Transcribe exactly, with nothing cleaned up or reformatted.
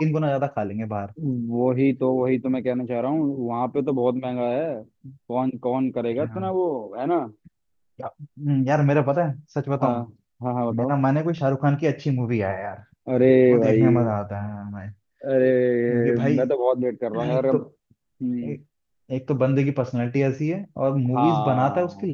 तीन गुना ज्यादा खा लेंगे बाहर। वही तो वही तो मैं कहना चाह रहा हूँ, वहां पे तो बहुत महंगा है। कौन कौन करेगा इतना, हाँ वो है ना। या, हम्म, यार मेरा पता है, सच हाँ बताऊं, हाँ हाँ बताओ। मेरा मन है कोई शाहरुख खान की अच्छी मूवी आए यार। अरे वो देखने में भाई, मजा आता है मैं। क्योंकि अरे भाई मैं तो बहुत वेट कर रहा हूँ यार एक तो अब। हम्म। एक, एक तो बंदे की पर्सनैलिटी ऐसी है और मूवीज बनाता है हाँ उसकी